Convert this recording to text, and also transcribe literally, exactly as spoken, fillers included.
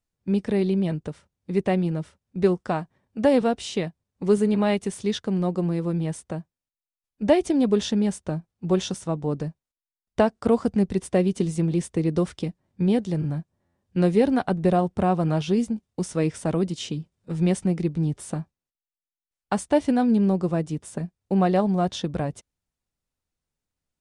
микроэлементов, витаминов, белка, да и вообще, вы занимаете слишком много моего места. Дайте мне больше места, больше свободы. Так крохотный представитель землистой рядовки медленно, но верно отбирал право на жизнь у своих сородичей в местной грибнице. «Оставь и нам немного водицы», — умолял младший братик.